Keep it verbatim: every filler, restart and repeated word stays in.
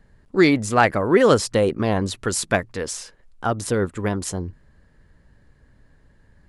"Reads like a real estate man's prospectus," observed Remsen.